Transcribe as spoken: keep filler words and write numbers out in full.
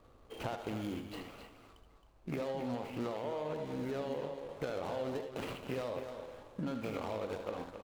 تقیید یا مصلحات یا در حال اختیار نه در حال فرام.